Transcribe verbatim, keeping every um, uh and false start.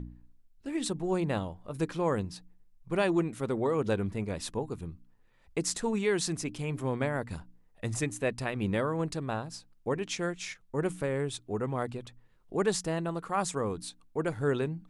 There is a boy now, of the Clorans, but I wouldn't for the world let him think I spoke of him. It's two years since he came from America, and since that time he never went to Mass, or to church, or to fairs, or to market, or to stand on the crossroads, or to hurling,